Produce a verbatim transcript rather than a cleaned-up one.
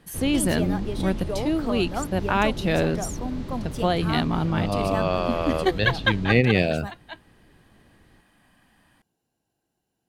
season were the two weeks that I chose to play him on my team. Uh, Minshew Mania.